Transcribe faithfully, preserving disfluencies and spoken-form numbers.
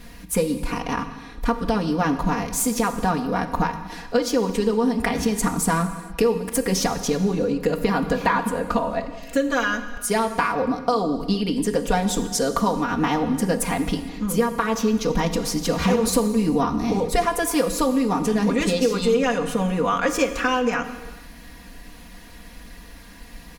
这一台啊，它不到一万块，市价不到一万块，而且我觉得我很感谢厂商给我们这个小节目有一个非常的大折扣哎，真的啊，只要打我们二五一零这个专属折扣码买我们这个产品，嗯、只要八千九百九十九，还有送滤网哎，所以它这次有送滤网真的很贴心。我觉得我觉得要有送滤网，而且它两。